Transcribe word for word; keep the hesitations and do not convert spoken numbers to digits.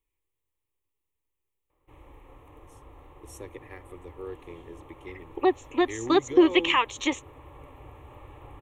The second half of the hurricane is beginning. Let's let's let's go. Move the couch. Just